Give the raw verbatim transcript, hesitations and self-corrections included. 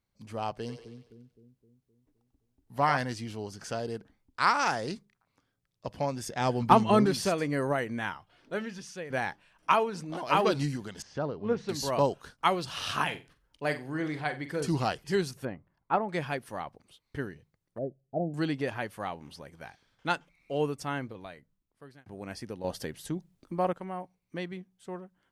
dropping. Ryan, as usual, is excited. I, upon this album being I'm released, underselling it right now. Let me just say that. I was not. Oh, I was, knew you were going to sell it when listen, you bro, spoke. I was hype, like really hype because too hyped. Here's the thing: I don't get hype for albums. Period. Right? I don't really get hype for albums like that. Not all the time, but like, for example, when I see the Lost Tapes two about to come out, maybe sort of,